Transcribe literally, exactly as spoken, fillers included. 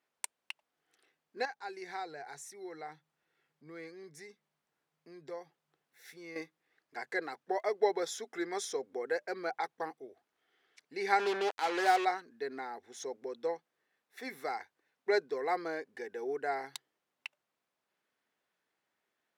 Ne alihã le asiwò la, noe ŋdi, ŋdɔ, fie, gake nakpɔ egbɔ be sukli mesɔgbɔ ɖe eme akpa o. Lihanono alea la ɖena ʋusɔgbɔdɔ, fiva kple dɔlame geɖewo ɖa.